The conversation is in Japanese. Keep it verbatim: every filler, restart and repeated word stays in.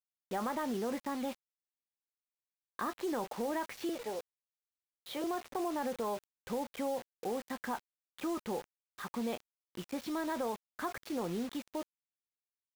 山田実さんです。秋の行楽シーズン。週末ともなると、東京、大阪、京都、箱根、伊勢志摩など各地の人気スポット